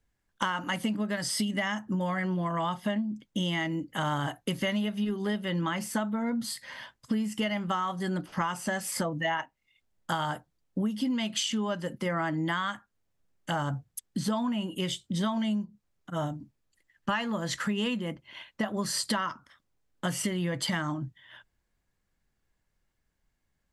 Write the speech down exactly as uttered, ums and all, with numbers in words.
Um, I think we're going to see that more and more often. And uh, if any of you live in my suburbs, please get involved in the process so that uh, we can make sure that there are not uh, zoning ish, zoning uh, bylaws created that will stop a city or town